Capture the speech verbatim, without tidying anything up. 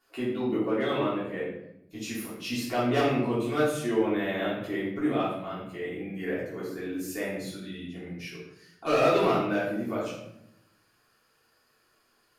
Che dubbio, qualche domanda che che ci f ci scambiamo in continuazione anche in privato, ma anche in diretta. Questo è il senso di Gemini Show. Allora, la domanda che ti faccio